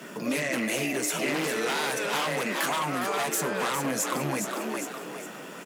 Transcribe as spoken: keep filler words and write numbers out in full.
Make them haters realize I wouldn't clown. Facts around us going.